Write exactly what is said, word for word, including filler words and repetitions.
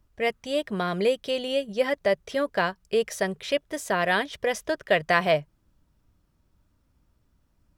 प्रत्येक मामले के लिए यह तथ्यों का एक संक्षिप्त सारांश प्रस्तुत करता है।